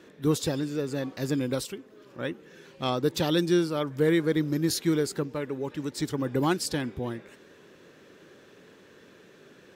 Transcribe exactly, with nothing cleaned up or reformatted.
those challenges as an, as an industry, right? Uh, the challenges are very, very minuscule as compared to what you would see from a demand standpoint.